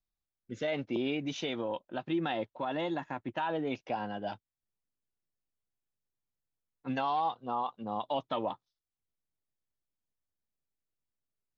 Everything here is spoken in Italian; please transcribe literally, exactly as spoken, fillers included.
Mi senti? Dicevo, la prima è qual è la capitale del Canada? No, no, no, Ottawa.